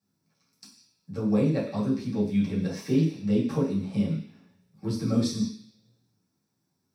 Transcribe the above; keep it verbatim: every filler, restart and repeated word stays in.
the way that other people viewed him, the faith they put in him, was the most